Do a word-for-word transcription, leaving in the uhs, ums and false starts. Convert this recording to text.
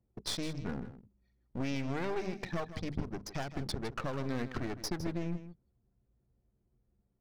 achieve them. We really help people to tap into their culinary creativity